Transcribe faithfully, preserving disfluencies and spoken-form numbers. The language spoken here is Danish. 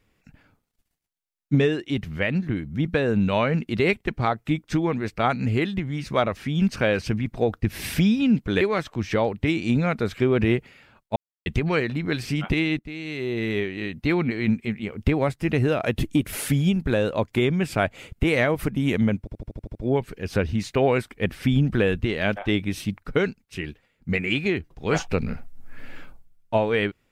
med et vandløb. Vi bad nøgen. Et ægtepar gik turen ved stranden. Heldigvis var der fintræer, så vi brugte finblad. Det var sgu sjovt. Det er Inger, der skriver det. Og det må jeg alligevel sige, det, det, det, er, jo en, en, det er jo også det, der hedder et, et finblad at gemme sig. Det er jo fordi, at man bruger altså historisk, at finblad, det er at dække sit køn til, men ikke brysterne. Og øh,